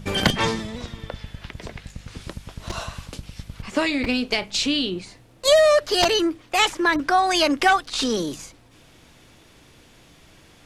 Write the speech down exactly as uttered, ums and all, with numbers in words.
I thought you were gonna eat that cheese. You kidding? That's Mongolian goat cheese.